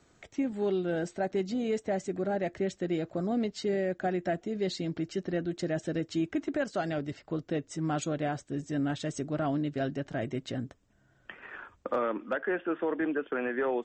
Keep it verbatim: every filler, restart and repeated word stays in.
Obiectivul strategiei este asigurarea creșterii economice, calitative și implicit reducerea sărăciei. Câte persoane au dificultăți majore astăzi în a-și asigura un nivel de trai decent? Dacă este să vorbim despre nivelul